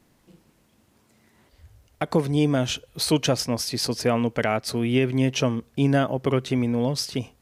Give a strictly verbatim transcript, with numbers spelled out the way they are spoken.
Ako vnímaš v súčasnosti sociálnu prácu? Je v niečom iná oproti minulosti?